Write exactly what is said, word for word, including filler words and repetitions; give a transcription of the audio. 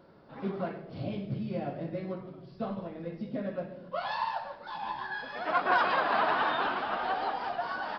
It's like ten p m and they were stumbling and they'd see Kenneth like, ah!